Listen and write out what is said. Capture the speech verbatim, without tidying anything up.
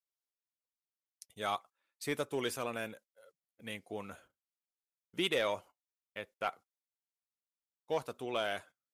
Ja siitä tuli sellainen niin kuin video, että kohta tulee